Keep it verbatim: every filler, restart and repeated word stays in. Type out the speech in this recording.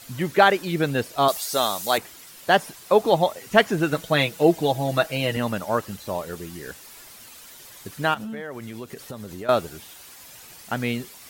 you've got to even this up some. Like, that's Oklahoma. Texas isn't playing Oklahoma, A and M, and Arkansas every year. It's not mm-hmm. fair when you look at some of the others. I mean,